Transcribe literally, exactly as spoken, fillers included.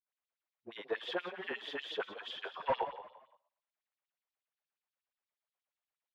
你的生日是什么时候？